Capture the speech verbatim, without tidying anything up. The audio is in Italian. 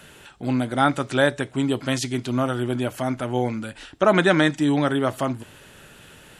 un grande atleta e quindi io penso che non arriva a fanta vonde, però mediamente uno arriva a fanta